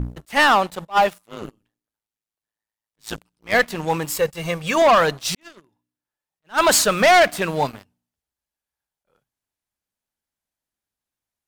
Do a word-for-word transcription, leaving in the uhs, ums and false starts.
the town to buy food. The Samaritan woman said to him, "You are a Jew, and I'm a Samaritan woman.